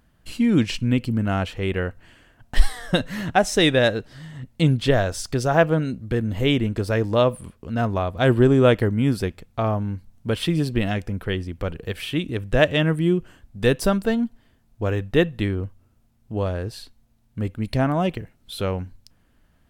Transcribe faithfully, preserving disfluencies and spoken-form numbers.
huge Nicki Minaj hater. I say that in jest because I haven't been hating because I love, not love, I really like her music. Um, but she's just been acting crazy. But if she, if that interview did something, what it did do was make me kind of like her. So